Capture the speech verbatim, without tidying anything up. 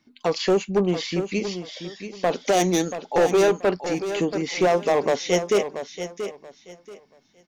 Els seus municipis pertanyen o bé al partit judicial d'Albacete